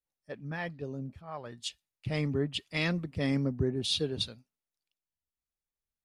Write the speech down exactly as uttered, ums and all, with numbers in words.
at Magdalen College, Cambridge and became a British citizen.